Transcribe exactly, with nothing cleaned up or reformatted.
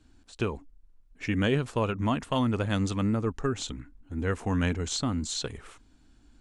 Still, she may have thought it might fall into the hands of another person, and therefore made her son safe.